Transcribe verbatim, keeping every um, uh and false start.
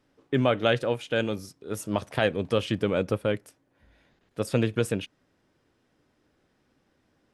immer gleich aufstellen und es, es macht keinen Unterschied im Endeffekt. Das finde ich ein bisschen